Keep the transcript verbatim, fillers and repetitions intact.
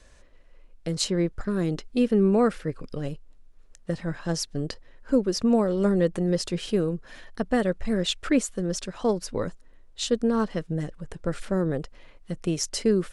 And she repined even more frequently that her husband, who was more learned than Mister Hume, a better parish priest than Mister Holdsworth, should not have met with the preferment that these two